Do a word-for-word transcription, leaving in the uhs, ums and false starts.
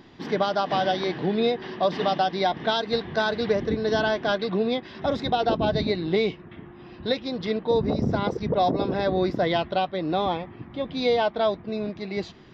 उसके बाद आप आ जाइए घूमिए और उसके बाद आ जाइए आप कारगिल। कारगिल बेहतरीन नज़ारा है, कारगिल घूमिए और उसके बाद आप आ जाइए लेह। लेकिन जिनको भी सांस की प्रॉब्लम है वो इस यात्रा पे न आए, क्योंकि ये यात्रा उतनी उनके लिए